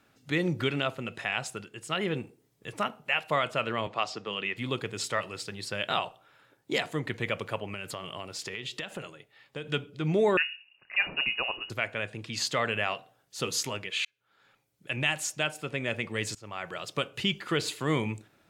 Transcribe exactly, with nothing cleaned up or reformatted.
been good enough in the past that it's not even it's not that far outside the realm of possibility. If you look at this start list and you say, oh, yeah, Froome could pick up a couple minutes on, on a stage, definitely. The the the more the fact that I think he started out so sluggish. And that's that's the thing that I think raises some eyebrows. But peak Chris Froome,